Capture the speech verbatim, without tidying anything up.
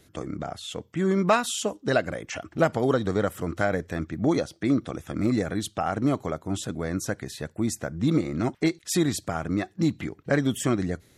in basso, più in basso della Grecia. La paura di dover affrontare tempi bui ha spinto le famiglie al risparmio, con la conseguenza che si acquista di meno e si risparmia di più. La riduzione degli acquisti